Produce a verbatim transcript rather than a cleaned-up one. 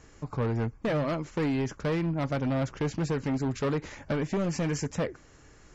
I'll call it a, yeah, alright, three years clean, I've had a nice Christmas, everything's all jolly. Um, if you want to send us a text